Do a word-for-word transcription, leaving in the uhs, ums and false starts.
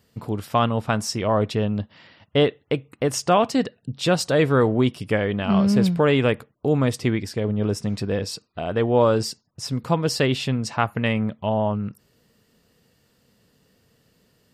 called Final Fantasy Origin. It, it it started just over a week ago now, mm. so it's probably like almost two weeks ago when you're listening to this. Uh, there was some conversations happening on